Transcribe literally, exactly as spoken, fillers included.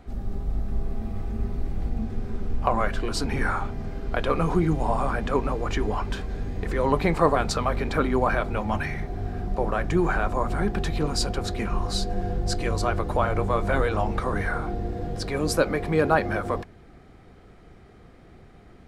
All right, listen here. I don't know who you are, I don't know what you want. If you're looking for ransom, I can tell you I have no money. But what I do have are a very particular set of skills. Skills I've acquired over a very long career. Skills that make me a nightmare for